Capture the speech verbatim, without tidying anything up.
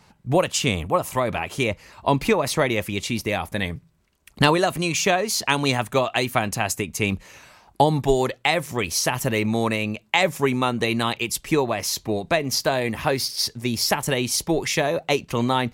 What a tune, what a throwback here on Pure West Radio for your Tuesday afternoon. Now, we love new shows, and we have got a fantastic team on board every Saturday morning, every Monday night. It's Pure West Sport. Ben Stone hosts the Saturday Sports Show, eight till nine.